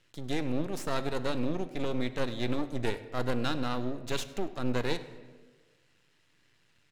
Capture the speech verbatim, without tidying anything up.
ಗೆ ಮೂರು ಸಾವಿರದ ನೂರು ಕಿಲೋಮೀಟರ್ ಏನೋ ಇದೆ. ಅದನ್ನ ನಾವು ಜಷ್ಟು ಅಂದರೆ